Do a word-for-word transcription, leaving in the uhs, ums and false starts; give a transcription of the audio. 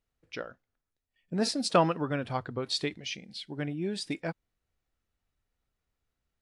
jar. In this installment, we're going to talk about state machines. We're going to use the F